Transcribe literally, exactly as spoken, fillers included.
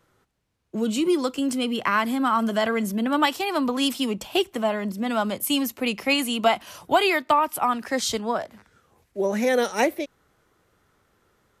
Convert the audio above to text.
would you be looking to maybe add him on the veterans minimum? I can't even believe he would take the veterans minimum. It seems pretty crazy, but what are your thoughts on Christian Wood? Well, Hannah, I think